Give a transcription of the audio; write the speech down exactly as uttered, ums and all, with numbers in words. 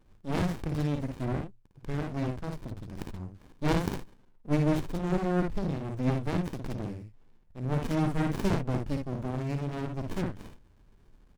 Yes, we believe the current, apparently accustomed to that calm. Yes, we wish to know your opinion of the events of today, and what you have heard said by people going in and out of the church.